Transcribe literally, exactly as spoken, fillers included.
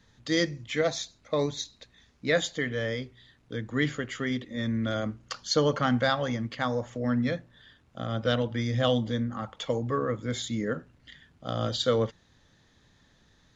did just post yesterday the grief retreat in um, Silicon Valley in California. Uh, that'll be held in October of this year. Uh, so if